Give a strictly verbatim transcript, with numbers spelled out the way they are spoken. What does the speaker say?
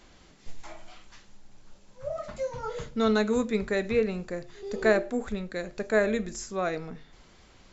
но она глупенькая беленькая такая пухленькая такая любит слаймы